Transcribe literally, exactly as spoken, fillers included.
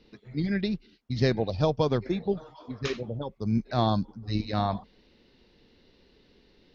the community. He's able to help other people. He's able to help the um, the um,